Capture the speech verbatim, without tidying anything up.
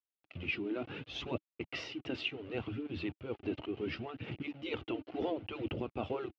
Il jouait là, soit excitation nerveuse et peur d'être rejoint, ils dirent en courant deux ou trois paroles